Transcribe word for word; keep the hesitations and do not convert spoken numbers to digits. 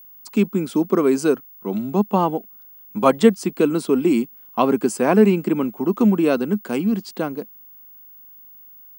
Keeping supervisor ரொம்ப பாவம். Budget சிக்கல்னு சொல்லி அவருக்கு சேலரி இன்கிரிமென்ட் கொடுக்க முடியாதுன்னு கை விரிச்சிட்டாங்க.